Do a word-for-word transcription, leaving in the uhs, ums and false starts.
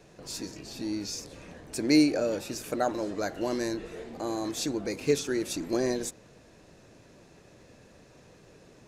She's, she's to me, uh, she's a phenomenal black woman. Um, she would make history if she wins.